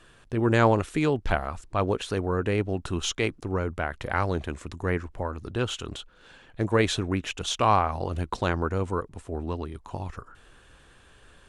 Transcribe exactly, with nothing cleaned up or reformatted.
They were now on a field path by which they were enabled to escape the road back to Allington for the greater part of the distance, and Grace had reached a stile and had clambered over it before Lily had caught her.